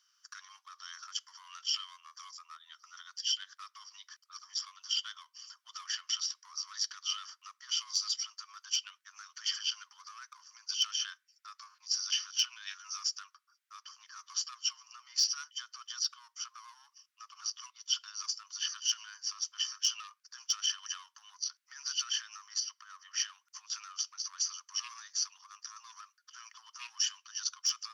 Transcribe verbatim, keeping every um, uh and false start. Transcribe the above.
nie mogła dojechać, powolne drzewa na drodze na liniach energetycznych. Ratownik ratownictwa medycznego udał się przez te zwaliska drzew na pieszo ze sprzętem medycznym. Jednak do tej Świeczyny było daleko. W międzyczasie ratownicy ze Świeczyny, jeden zastęp ratownika dostarczył na miejsce, gdzie to dziecko przebywało, natomiast drugi zastęp ze Świeczyny, C S P Świeczyna, w tym czasie udzielał pomocy. W międzyczasie na miejscu pojawił się funkcjonariusz z Państwowej Straży Pożarnej samochodem terenowym, którym to udało się to dziecko przetransportować